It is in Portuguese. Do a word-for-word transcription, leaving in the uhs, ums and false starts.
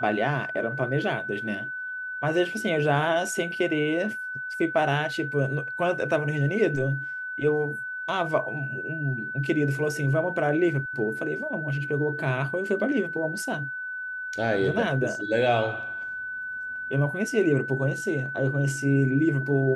trabalhar eram planejadas, né? Mas eu, tipo assim, eu já, sem querer, fui parar, tipo, no- quando eu tava no Reino Unido, eu. Ah, va- um, um, um querido falou assim: vamos pra Liverpool. Eu falei: vamos. A gente pegou o carro e foi pra Liverpool almoçar. Aí, Do deve ter nada. sido legal. Eu não conhecia Liverpool, conheci. Aí eu conheci Liverpool.